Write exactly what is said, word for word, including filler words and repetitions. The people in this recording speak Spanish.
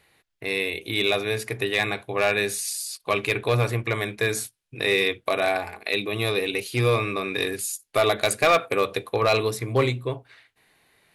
eh, y las veces que te llegan a cobrar es cualquier cosa, simplemente es eh, para el dueño del ejido en donde está la cascada, pero te cobra algo simbólico